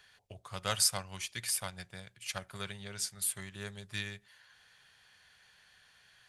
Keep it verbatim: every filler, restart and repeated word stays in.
O kadar sarhoştu ki sahnede şarkıların yarısını söyleyemedi.